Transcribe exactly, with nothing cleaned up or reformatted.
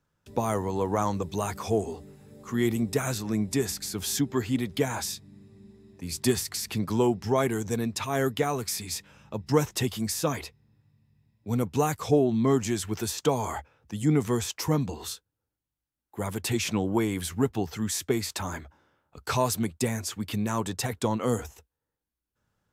spiral around the black hole, creating dazzling disks of superheated gas. These disks can glow brighter than entire galaxies, a breathtaking sight. When a black hole merges with a star, the universe trembles. Gravitational waves ripple through space-time, a cosmic dance we can now detect on Earth.